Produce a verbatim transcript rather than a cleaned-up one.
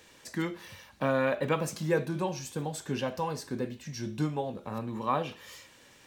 Parce que, euh, eh ben parce qu'il y a dedans justement ce que j'attends et ce que d'habitude je demande à un ouvrage.